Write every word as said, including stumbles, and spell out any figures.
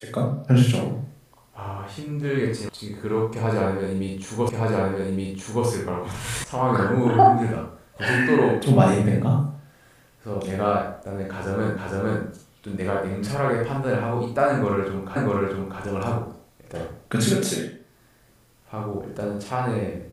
될까? 현실적으로. 아 힘들겠지. 그렇게 하지 않으면 이미 죽었 하지 않으면 이미 죽었을 거라고. 상황이 너무 힘들다. 고속도로 좀 많이 힘든가? 그래서 내가 일단은 가정은 가정은 좀 내가 냉철하게 판단을 하고 있다는 거를 좀 하는 거를 좀 가정을 하고 일단. 그치 그치. 하고 일단은 차 안에